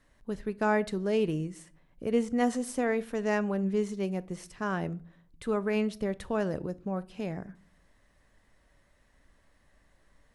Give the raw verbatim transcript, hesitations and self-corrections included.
With regard to ladies, it is necessary for them when visiting at this time to arrange their toilet with more care.